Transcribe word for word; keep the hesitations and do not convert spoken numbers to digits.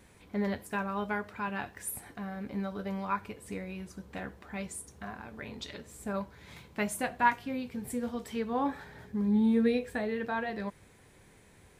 And then it's got all of our products um, in the Living Locket series with their price uh, ranges. So if I step back here, you can see the whole table. I'm really excited about it.